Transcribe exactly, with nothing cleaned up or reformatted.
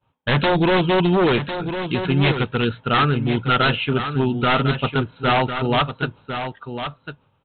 Эта угроза удвоится, если некоторые страны будут наращивать свой ударный потенциал класса.